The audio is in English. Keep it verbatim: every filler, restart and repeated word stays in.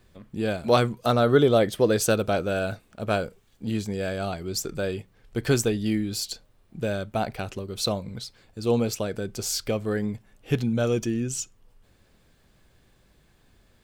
Yeah, well, I, and I really liked what they said about their about using the A I was that they because they used their back catalogue of songs, it's almost like they're discovering hidden melodies.